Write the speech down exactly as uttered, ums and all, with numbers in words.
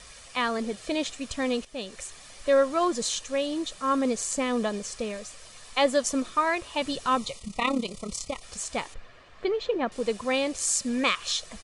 Alan had finished returning thanks, there arose a strange, ominous sound on the stairs, as of some hard, heavy object bounding from step to step, finishing up with a grand smash at